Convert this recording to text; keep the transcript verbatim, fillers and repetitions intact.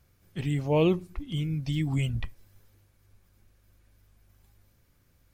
Revolved in the wind.